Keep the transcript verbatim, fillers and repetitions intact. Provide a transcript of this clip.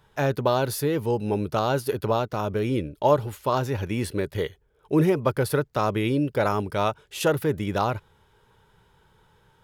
اعتبار سے وہ ممتاز اتباع تابعین اور حفاظ حدیث میں تھے، انہیں بکثرت تابعین کرام کا شرفِ دیدار